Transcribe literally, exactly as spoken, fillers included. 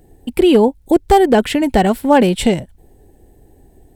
ટેકરીઓ ઉત્તર દક્ષિણ તરફ વળે છે.